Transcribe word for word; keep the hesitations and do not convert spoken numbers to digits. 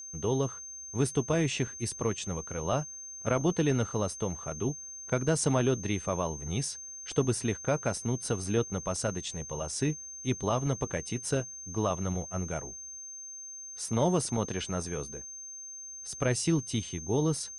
долах, выступающих из прочного крыла, работали на холостом ходу, когда самолет дрейфовал вниз, чтобы слегка коснуться взлетно-посадочной полосы и плавно покатиться к главному ангару. «Снова смотришь на звезды?» — спросил тихий голос,